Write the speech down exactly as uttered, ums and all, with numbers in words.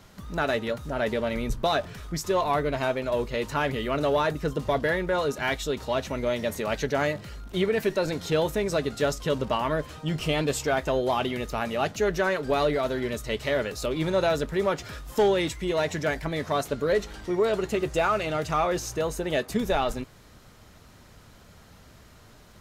Not ideal, not ideal by any means, but we still are going to have an okay time here. You want to know why? Because the Barbarian Barrel is actually clutch when going against the Electro Giant. Even if it doesn't kill things like it just killed the Bomber, you can distract a lot of units behind the Electro Giant while your other units take care of it. So even though that was a pretty much full H P Electro Giant coming across the bridge, we were able to take it down, and our tower is still sitting at two thousand.